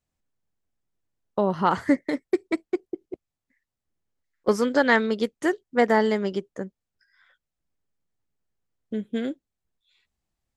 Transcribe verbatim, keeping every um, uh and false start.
Oha. Uzun dönem mi gittin? Bedelli mi gittin? Hı hı.